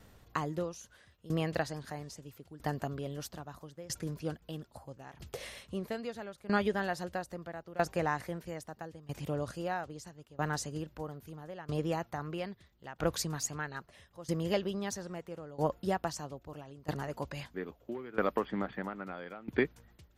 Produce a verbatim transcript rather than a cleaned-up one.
al dos, y mientras en Jaén se dificultan también los trabajos de extinción en Jodar. Incendios a los que no ayudan las altas temperaturas que la Agencia Estatal de Meteorología avisa de que van a seguir por encima de la media también la próxima semana. José Miguel Viñas es meteorólogo y ha pasado por la linterna de COPE. Del jueves de la próxima semana en adelante